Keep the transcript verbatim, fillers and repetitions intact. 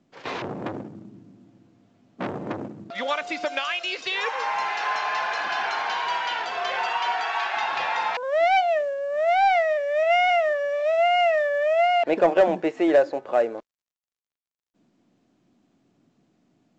You want to see some nineties, dude? Mec, en vrai, mon P C, il a son prime.